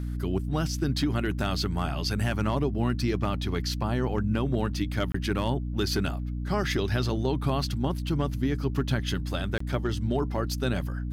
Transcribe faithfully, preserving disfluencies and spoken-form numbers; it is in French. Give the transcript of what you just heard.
Go with less than two hundred thousand miles and have an auto warranty about to expire or no warranty coverage at all? Listen up. CarShield has a low-cost month-to-month vehicle protection plan that covers more parts than ever.